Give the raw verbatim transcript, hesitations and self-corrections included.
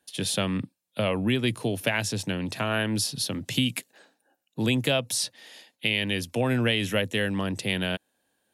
It's just some uh, really cool fastest known times, some peak link ups, and is born and raised right there in Montana.